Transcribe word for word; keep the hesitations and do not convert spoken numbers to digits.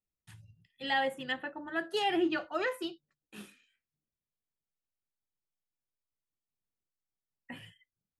Y la vecina fue como, ¿lo quieres? Y yo, obvio sí.